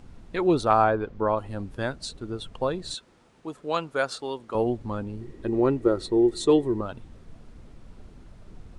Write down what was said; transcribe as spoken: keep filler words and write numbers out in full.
It was I that brought him thence to this place, with one vessel of gold money and one vessel of silver money.